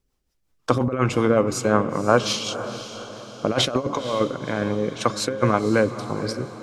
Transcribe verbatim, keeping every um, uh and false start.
تاخد بالها من شغلها، بس هي ملهاش ملهاش علاقة يعني شخصية مع الولاد، فاهم قصدي؟